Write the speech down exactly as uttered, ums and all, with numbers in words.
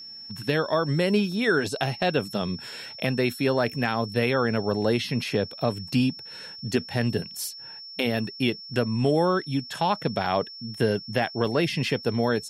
there are many years ahead of them, and they feel like now they are in a relationship of deep dependence. And it, the more you talk about the that relationship, the more it's